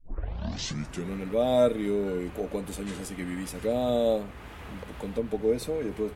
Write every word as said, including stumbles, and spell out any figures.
¿Viviste o no en el barrio? ¿Cuántos años hace que vivís acá? Contá un poco de eso y después